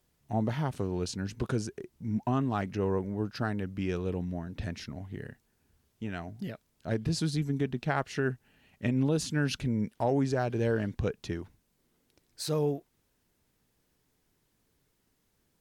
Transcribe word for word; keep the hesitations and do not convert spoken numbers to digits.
on behalf of the listeners, because unlike Joe Rogan, we're trying to be a little more intentional here. You know, yep. I, this was even good to capture, and listeners can always add their input too. So